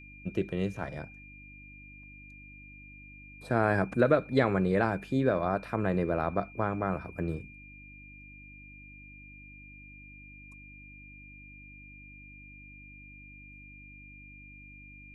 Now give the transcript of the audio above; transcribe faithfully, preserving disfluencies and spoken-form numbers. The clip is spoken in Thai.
มันติดเป็นนิสัยอ่ะใช่ครับแล้วแบบอย่างวันนี้ล่ะพี่แบบว่าทำอะไรในเวลาว่างบ้างเหรอครับวันนี้